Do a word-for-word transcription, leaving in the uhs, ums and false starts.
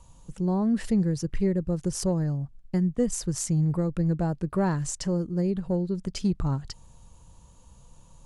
with long fingers appeared above the soil, and this was seen groping about the grass till it laid hold of the teapot.